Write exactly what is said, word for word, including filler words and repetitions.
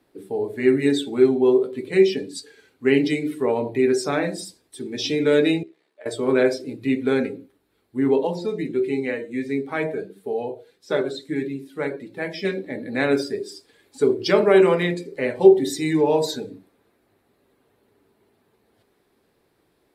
for various real-world applications, ranging from data science to machine learning, as well as in deep learning. We will also be looking at using Python for cybersecurity threat detection and analysis. So jump right on it and hope to see you all soon.